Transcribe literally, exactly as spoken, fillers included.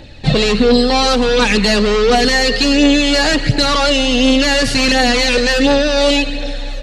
يخلف الله وعده ولكن أكثر الناس لا يعلمون